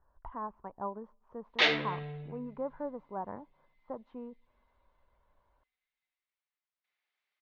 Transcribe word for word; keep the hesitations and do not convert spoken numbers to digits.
pass my eldest sister's house. Will you give her this letter? Said she.